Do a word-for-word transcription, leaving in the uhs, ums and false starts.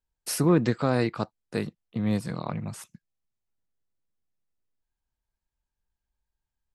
すごいでかいかったイメージがありますね。